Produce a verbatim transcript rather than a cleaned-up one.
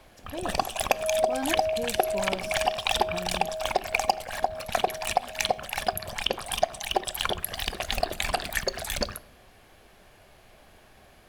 Great. Well, the next piece was um,